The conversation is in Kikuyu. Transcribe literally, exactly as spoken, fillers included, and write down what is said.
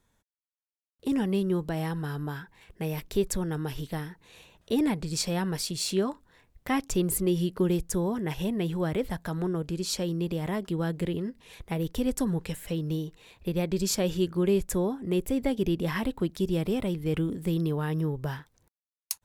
Ĩno nĩ nyũmba ya mama na yakĩtwo na mahiga. Ĩna ndirica ya macicio, curtains nĩ ihingũrĩtwo na hena ihũa rĩthaka mũno ndirica-inĩ rĩa rangi wa green na rĩkĩrĩtwo mũkebe-inĩ. Rĩrĩa ndirica ihingũrĩtwo nĩ ĩteithagĩrĩria harĩ kũingĩria rĩera itheru thĩinĩ wa nyũmba.